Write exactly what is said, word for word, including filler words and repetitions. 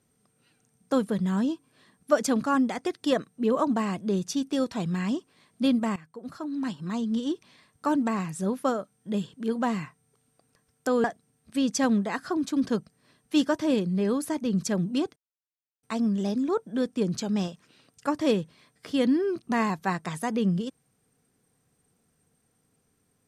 Tôi vừa nói, vợ chồng con đã tiết kiệm biếu ông bà để chi tiêu thoải mái, nên bà cũng không mảy may nghĩ con bà giấu vợ để biếu bà. Tôi giận vì chồng đã không trung thực, vì có thể nếu gia đình chồng biết anh lén lút đưa tiền cho mẹ, có thể khiến bà và cả gia đình nghĩ